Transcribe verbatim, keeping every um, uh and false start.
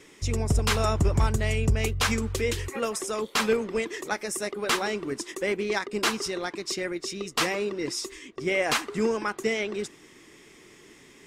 She wants some love, but my name ain't Cupid. Flow so fluent, like a second language. Baby, I can eat you like a cherry cheese Danish. Yeah, doing my thing is